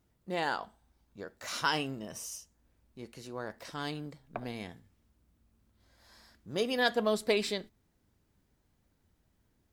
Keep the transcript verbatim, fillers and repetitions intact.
Now, your kindness, because you are a kind man. Maybe not the most patient,